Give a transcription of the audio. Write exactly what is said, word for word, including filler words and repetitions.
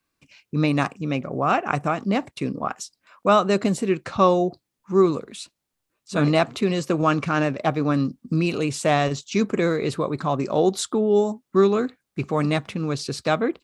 You may not, you may go, what? I thought Neptune was. Well, they're considered co-rulers. So right. Neptune is the one kind of everyone immediately says. Jupiter is what we call the old school ruler before Neptune was discovered.